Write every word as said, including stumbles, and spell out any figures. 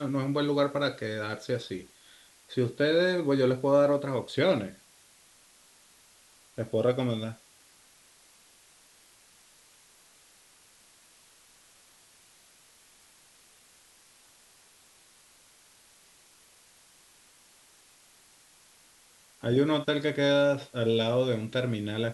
no es un buen lugar para quedarse así. Si ustedes, pues yo les puedo dar otras opciones. Les puedo recomendar. Hay un hotel que queda al lado de un terminal